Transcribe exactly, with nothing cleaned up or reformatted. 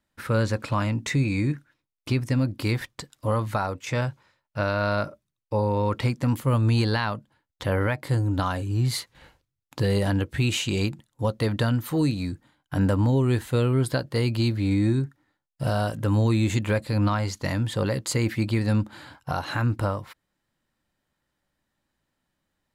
refers a client to you, give them a gift or a voucher, uh, or take them for a meal out to recognize the, and appreciate what they've done for you. And the more referrals that they give you, uh, the more you should recognize them. So let's say if you give them a hamper